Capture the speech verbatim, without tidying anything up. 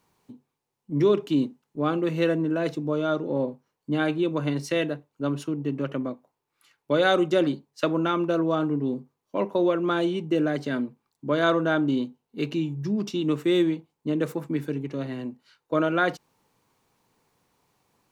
njorki wandu hiranillaji boyaru o ñaagiimo hen seeɗa ngam sudde dota makko. Boyaru jali sabu namdal wandu ndu holko wanma yidde laaci am. Boyaru namdi eki juuti no feewi ñande fof mi firgito hen kono laaci